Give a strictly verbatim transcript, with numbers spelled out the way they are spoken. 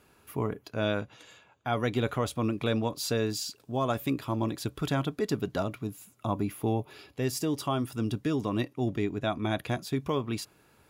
for it. Uh, our regular correspondent Glenn Watts says, while I think Harmonix have put out a bit of a dud with R B four, there's still time for them to build on it, albeit without Mad Catz, who probably